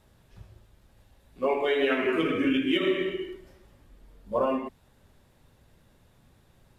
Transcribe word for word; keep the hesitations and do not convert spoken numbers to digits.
noo koy ñaan kër jullit yëpp borom